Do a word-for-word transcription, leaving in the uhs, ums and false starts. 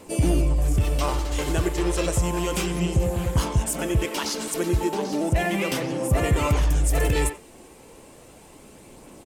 Uh, now my dreams all I see me on T V. Uh, spending the cash, spending the dough, give me the money, spending all, spending this.